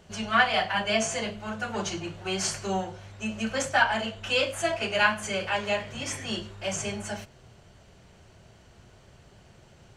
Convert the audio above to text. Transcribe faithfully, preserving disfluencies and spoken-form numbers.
Continuare ad essere portavoce di, questo, di, di questa ricchezza che grazie agli artisti è senza fine.